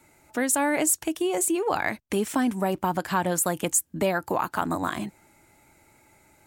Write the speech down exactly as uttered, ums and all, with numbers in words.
are as picky as you are. They find ripe avocados like it's their guac on the line.